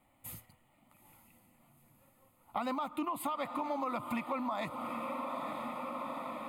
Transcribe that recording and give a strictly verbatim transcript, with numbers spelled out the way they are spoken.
Además, tú no sabes cómo me lo explicó el maestro.